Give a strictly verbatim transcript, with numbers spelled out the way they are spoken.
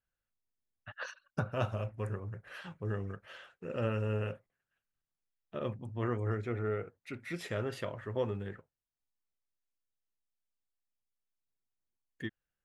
不是不是不是不是，呃呃不不是不是，就是之之前的小时候的那种。